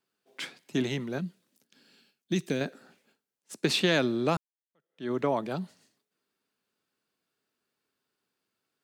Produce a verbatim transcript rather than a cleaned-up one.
till himlen. Lite speciella fyrtio dagar.